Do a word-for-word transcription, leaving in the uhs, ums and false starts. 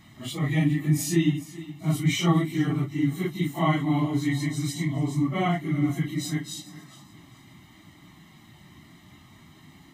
So again, you can see, as we show it here, that the fifty-five model is these existing holes in the back, and then the fifty-six